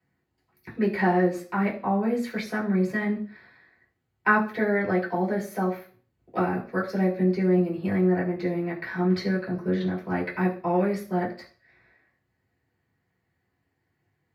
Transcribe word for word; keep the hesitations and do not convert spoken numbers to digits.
because I always, for some reason, after like all this self uh, work that I've been doing and healing that I've been doing, I've come to a conclusion of like, I've always let